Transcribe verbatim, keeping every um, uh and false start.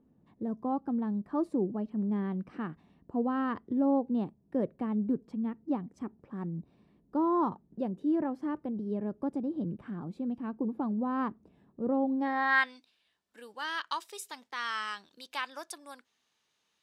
แล้วก็กำลังเข้าสู่วัยทำงานค่ะเพราะว่าโลกเนี่ยเกิดการหยุดชะงักอย่างฉับพลันก็อย่างที่เราทราบกันดีเราก็จะได้เห็นข่าวใช่ไหมคะคุณผู้ฟังว่าโรงงานหรือว่าออฟฟิศต่างๆมีการลดจำนวน